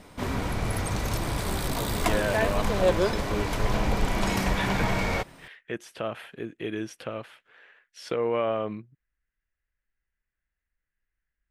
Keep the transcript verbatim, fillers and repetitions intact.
Kijk wat we hebben. It's tough. It, it is tough. So, um,